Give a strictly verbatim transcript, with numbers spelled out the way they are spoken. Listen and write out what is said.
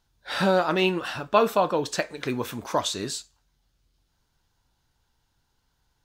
Uh, I mean, both our goals technically were from crosses.